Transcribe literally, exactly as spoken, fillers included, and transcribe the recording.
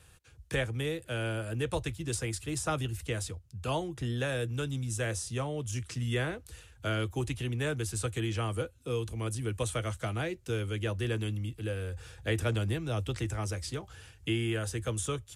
permet euh, à n'importe qui de s'inscrire sans vérification. Donc, l'anonymisation du client, euh, côté criminel, ben, c'est ça que les gens veulent. Euh, autrement dit, ils veulent pas se faire reconnaître, euh, veulent garder l'anonymi- le, être anonyme dans toutes les transactions. Et euh, c'est comme ça